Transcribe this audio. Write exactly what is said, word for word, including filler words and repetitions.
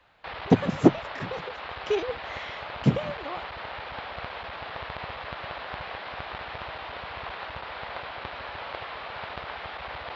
Can can you not?